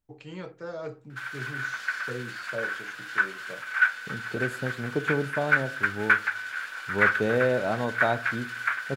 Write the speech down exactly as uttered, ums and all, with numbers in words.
pouquinho até dois mil e seis, dois mil e sete, acho que foi, tá? Interessante, nunca tinha ouvido falar nessa. Eu vou, vou até anotar aqui.